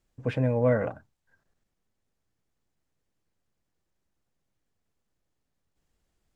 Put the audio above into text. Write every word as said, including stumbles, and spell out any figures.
不是那个味儿了。